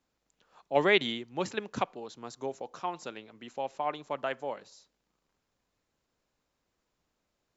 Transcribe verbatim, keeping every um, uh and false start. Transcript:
Already, Muslim couples must go for counseling before filing for divorce.